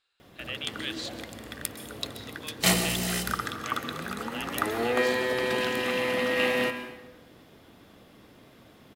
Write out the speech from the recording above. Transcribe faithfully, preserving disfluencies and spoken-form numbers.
At any risk, once the boat is landing